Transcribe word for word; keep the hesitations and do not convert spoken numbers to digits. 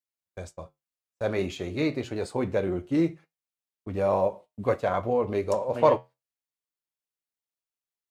ezt a személyiségét, és hogy ez hogy derül ki, ugye a gatyából, még a, a farok